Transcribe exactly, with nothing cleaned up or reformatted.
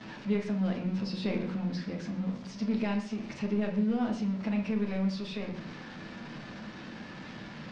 virksomheder inden for socialøkonomisk virksomhed. Så de vil gerne sige, tage det her videre og sige, hvordan kan vi lave en social